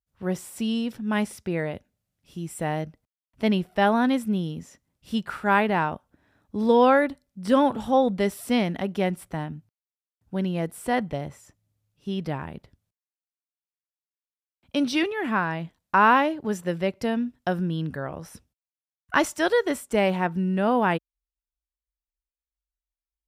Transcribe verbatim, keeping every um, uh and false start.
"Receive my spirit," he said. Then he fell on his knees. He cried out, "Lord, don't hold this sin against them." When he had said this, he died. In junior high, I was the victim of mean girls. I still to this day have no idea